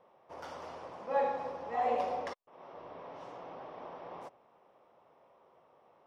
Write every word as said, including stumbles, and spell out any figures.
Good. Very good.